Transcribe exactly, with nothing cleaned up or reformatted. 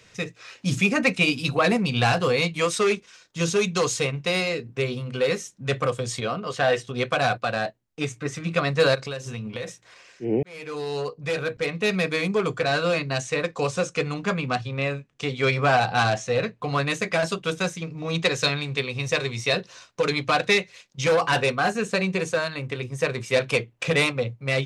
Y fíjate que igual en mi lado, ¿eh? Yo soy, yo soy docente de inglés de profesión, o sea, estudié para, para específicamente dar clases de inglés, Mm, pero de repente me veo involucrado en hacer cosas que nunca me imaginé que yo iba a hacer, como en este caso tú estás in- muy interesado en la inteligencia artificial. Por mi parte, yo además de estar interesado en la inteligencia artificial, que créeme, me ha